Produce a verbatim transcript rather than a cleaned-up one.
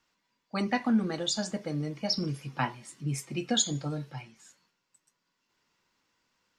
Cuenta con numerosas dependencias municipales y distritos en todo el país.